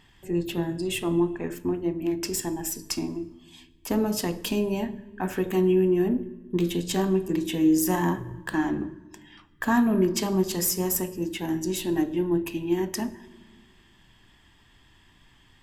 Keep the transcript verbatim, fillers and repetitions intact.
kilichoanzishwa mwaka elfu moja mia tisa na sitini. Chama cha Kenya African Union ndicho chama kilichoizaa KANU. KANU ni chama cha siasa kilichoanzishwa na Jomo Kenyatta